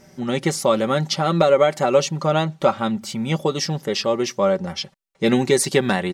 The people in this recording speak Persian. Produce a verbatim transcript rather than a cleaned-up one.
اونایی که سالمن چند برابر تلاش میکنن تا هم تیمی خودشون فشار بهش وارد نشه. یعنی اون کسی که مریض